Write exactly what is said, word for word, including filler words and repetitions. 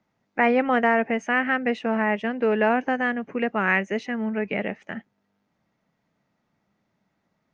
و یه مادر و پسر هم به شوهرجان دلار دادن و پول با ارزشمون رو گرفتن.